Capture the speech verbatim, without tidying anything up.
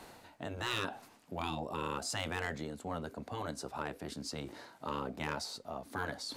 And that, while uh, save energy, is one of the components of high-efficiency uh, gas uh, furnace.